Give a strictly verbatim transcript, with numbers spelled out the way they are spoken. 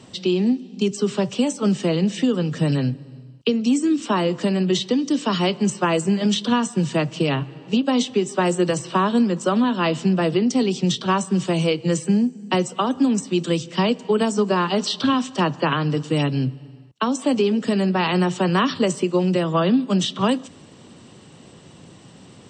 stehen, die zu Verkehrsunfällen führen können. In diesem Fall können bestimmte Verhaltensweisen im Straßenverkehr, wie beispielsweise das Fahren mit Sommerreifen bei winterlichen Straßenverhältnissen, als Ordnungswidrigkeit oder sogar als Straftat geahndet werden. Außerdem können bei einer Vernachlässigung der Räum- und Streuzeit